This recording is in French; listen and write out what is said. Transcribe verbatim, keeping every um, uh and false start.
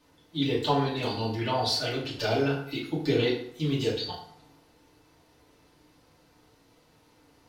Il est emmené en ambulance à l'hôpital et opéré immédiatement.